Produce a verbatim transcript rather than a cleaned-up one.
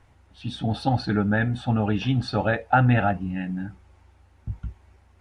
Si son sens est le même, son origine serait amérindienne.